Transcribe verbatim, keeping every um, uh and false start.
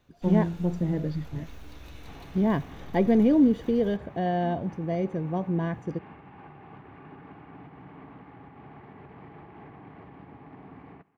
van Ja. wat we hebben, zeg maar. Ja. Ja, ik ben heel nieuwsgierig, eh, om te weten wat maakte de